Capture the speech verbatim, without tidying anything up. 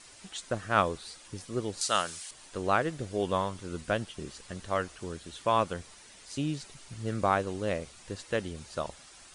reached the house, his little son, delighted to hold on to the benches and totter towards his father, seized him by the leg to steady himself.